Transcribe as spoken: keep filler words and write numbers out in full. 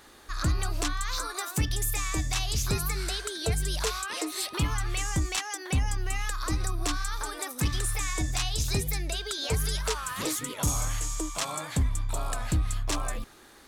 On the wall, who the freaking savage? Listen, baby, yes we are. Mirror, mirror, mirror, mirror, mirror on the wall. Who the freaking savage? Listen, baby, yes we are. Yes we are, are, are, are.